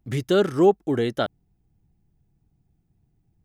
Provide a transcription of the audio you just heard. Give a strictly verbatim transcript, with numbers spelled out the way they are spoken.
भितर रोप उडयतात.